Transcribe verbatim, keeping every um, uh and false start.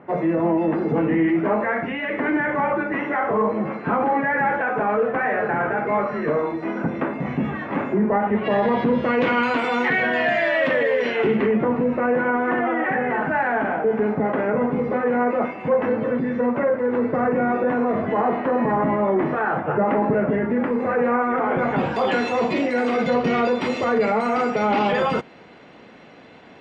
Então que aqui é que o negócio fica bom. A mulherada adora o baianada acordeon. E bate palma pro Taiá, e gritam pro Taiá, e dança bela pro Taiada. Vocês precisam ver pelo Taiada, elas passam mal. Já vão presente pro Taiada, até calcinha nós jogaram pro Taiada.